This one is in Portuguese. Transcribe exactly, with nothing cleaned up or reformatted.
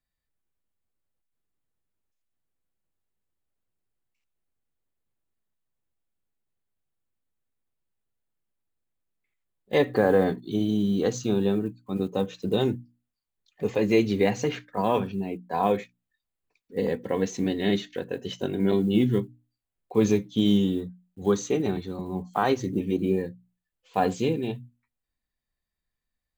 É, cara, e assim, eu lembro que quando eu estava estudando, eu fazia diversas provas, né, e tal, é, provas semelhantes para estar testando o meu nível, coisa que você, né, Angela, não faz e deveria fazer, né?